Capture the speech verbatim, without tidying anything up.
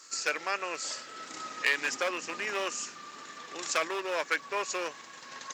Hermanos en Estados Unidos, un saludo afectuoso